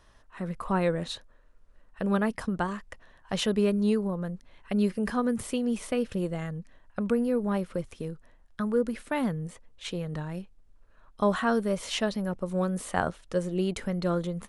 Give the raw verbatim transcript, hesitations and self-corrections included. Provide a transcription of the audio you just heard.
I require it. And when I come back, I shall be a new woman, and you can come and see me safely then, and bring your wife with you, and we'll be friends, she and I. Oh, how this shutting up of oneself does lead to indulgence